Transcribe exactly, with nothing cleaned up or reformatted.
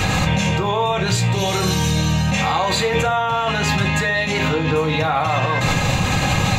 Door de storm, al zit alles me tegen door jou.